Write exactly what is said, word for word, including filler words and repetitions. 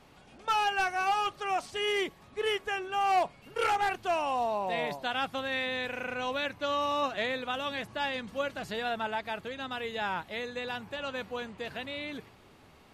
¡Málaga, otro sí! ¡Grítenlo! ¡Roberto! Testarazo de Roberto. El balón está en puerta. Se lleva además la cartulina amarilla el delantero de Puente Genil.